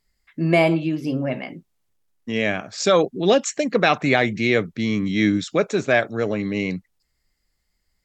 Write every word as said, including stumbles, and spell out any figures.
men using women. Yeah. So let's think about the idea of being used. What does that really mean?